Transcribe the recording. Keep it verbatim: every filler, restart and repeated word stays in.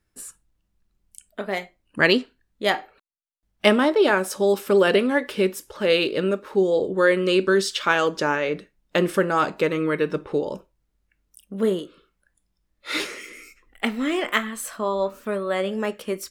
Okay. Ready? Yeah. Am I the asshole for letting our kids play in the pool where a neighbor's child died and for not getting rid of the pool? Wait. Am I an asshole for letting my kids